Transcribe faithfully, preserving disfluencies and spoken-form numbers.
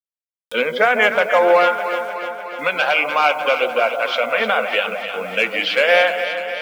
الإنسان يتكون من هالمادة بالذات هسه ما ينافي أن تكون نجسة